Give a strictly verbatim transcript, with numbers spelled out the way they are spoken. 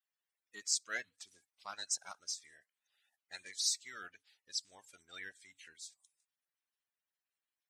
It spread to the planet's atmosphere and obscured its more familiar features.